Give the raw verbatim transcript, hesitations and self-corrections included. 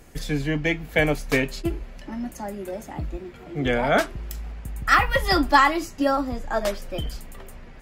She's a big fan of Stitch. I'm gonna tell you this, I didn't tell you Yeah? That. I was about to steal his other Stitch.